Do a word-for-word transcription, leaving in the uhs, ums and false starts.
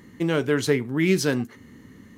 You know, there's a reason